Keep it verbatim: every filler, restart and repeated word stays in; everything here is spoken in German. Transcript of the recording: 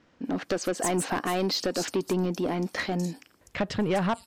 auf das, was einen vereint, statt auf die Dinge, die einen trennen. Katrin, ihr habt